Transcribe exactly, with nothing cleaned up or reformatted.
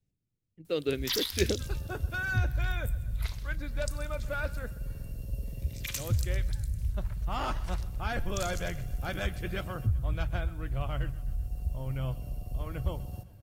Então, dois mil e oitocentos. Sprint is definitely much faster. No escape. Ah, I, I beg, I beg to differ on that regard. Oh no, oh no.